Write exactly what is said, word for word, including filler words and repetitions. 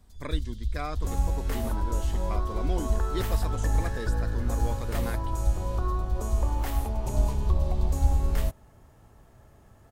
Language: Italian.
pregiudicato che poco prima ne aveva scippato la moglie. Gli è passato sopra la testa con una ruota della macchina.